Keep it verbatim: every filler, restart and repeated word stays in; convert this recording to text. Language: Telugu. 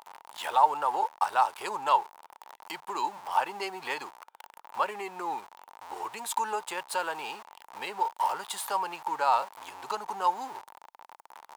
ఎలా ఉన్నావో అలాగే ఉన్నావు. ఇప్పుడు మారిందేమీ లేదు. మరి నిన్ను బోర్డింగ్ స్కూల్లో చేర్చాలని మేము ఆలోచిస్తామని కూడా ఎందుకనుకున్నావు?